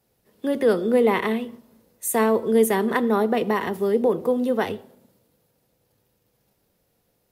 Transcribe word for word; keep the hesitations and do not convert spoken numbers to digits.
Ngươi tưởng ngươi là ai? Sao ngươi dám ăn nói bậy bạ với bổn cung như vậy?